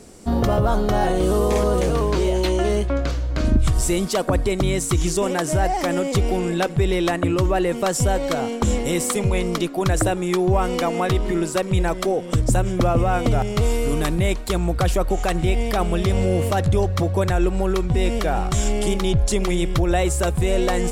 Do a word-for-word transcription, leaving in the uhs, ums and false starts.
babanga yo sencha kwa tenesi kizona zaka noti kunlabelela nilobale fasaka esimwendi kuna sami yuwanga mwalipilu zaminako sami babanga lunaneke mukashwa kukandeka mulimu ufati opuko na lumulumbeka kini timu ipula isafela